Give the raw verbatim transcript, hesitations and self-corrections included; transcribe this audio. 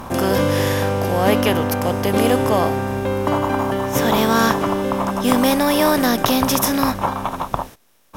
怖いけど使ってみるか。それは夢のような現実の